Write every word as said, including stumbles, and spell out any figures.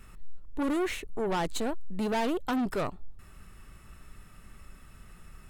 पुरुष उवाच दिवाळी अंक